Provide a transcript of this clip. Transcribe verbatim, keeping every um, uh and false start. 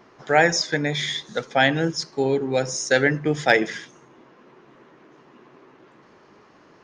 Prize finish, the final score was seven to five.